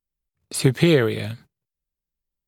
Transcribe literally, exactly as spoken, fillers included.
superior